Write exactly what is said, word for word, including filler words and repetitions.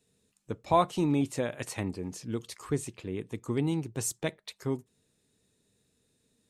The parking meter attendant looked quizzically at the grinning, bespectacled